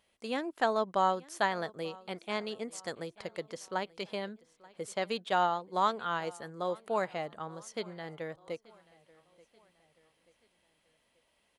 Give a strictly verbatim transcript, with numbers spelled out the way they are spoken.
The young fellow bowed silently, and Annie instantly took a dislike to him, his heavy jaw, long eyes, and low forehead almost hidden under a thick